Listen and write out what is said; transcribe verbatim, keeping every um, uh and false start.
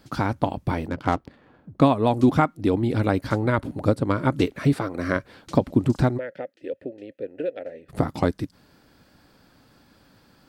ค้าต่อไปนะครับก็ลองดูครับเดี๋ยวมีอะไรครั้งหน้าผมก็จะมาอัปเดตให้ฟังนะฮะขอบคุณทุกท่านมากครับเดี๋ยวพรุ่งนี้เป็นเรื่องอะไรฝากคอยติด